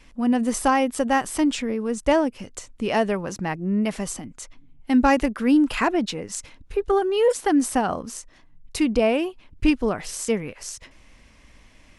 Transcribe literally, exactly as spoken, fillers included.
One of the sides of that century was delicate, the other was magnificent, and by the green cabbages, people amused themselves. Today, people are serious.